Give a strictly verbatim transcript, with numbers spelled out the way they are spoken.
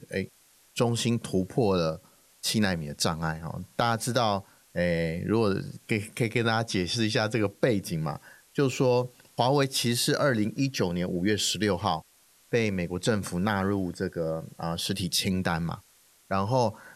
诶中芯突破了七奈米的障碍哈。大家知道，诶如果可以可以跟大家解释一下这个背景嘛，就是说华为其实是二零一九年五月十六号被美国政府纳入这个啊、呃、实体清单嘛，然后